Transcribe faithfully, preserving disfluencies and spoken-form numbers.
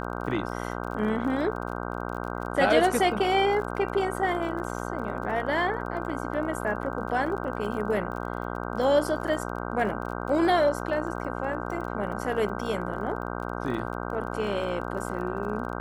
Chris. Uh-huh. O sea, yo no sé qué, qué piensa ese señor. La verdad, al principio me estaba preocupando porque dije, bueno, dos o tres, bueno, una o dos clases que falte, bueno, se lo entiendo, ¿no? Sí. Porque, pues, él